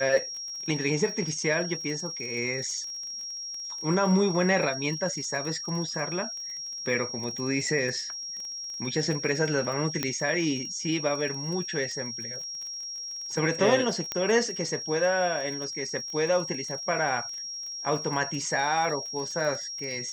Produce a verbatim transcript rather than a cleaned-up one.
la inteligencia artificial yo pienso que es una muy buena herramienta si sabes cómo usarla, pero como tú dices, muchas empresas las van a utilizar y sí va a haber mucho desempleo. Sobre todo en Eh, los sectores que se pueda, en los que se pueda utilizar para automatizar o cosas que